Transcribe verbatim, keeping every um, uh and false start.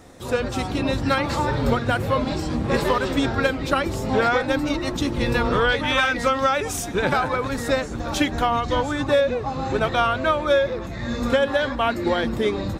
Some chicken is nice, but not for me. It's for the people them choice. Yeah. When them eat the chicken, them reggae and some rice. That's where we say Chicago we there. We not gone nowhere. Tell them bad boy thing.